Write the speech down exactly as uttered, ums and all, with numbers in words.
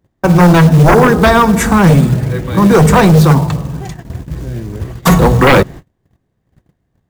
On that glory-bound train. We're going to do a train song. Don't break.